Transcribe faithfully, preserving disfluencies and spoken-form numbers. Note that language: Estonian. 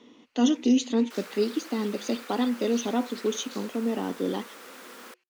Tasuta ühistransport riigis tähendaks ehk paremat elu Sarapuu bussi konglomeraadile.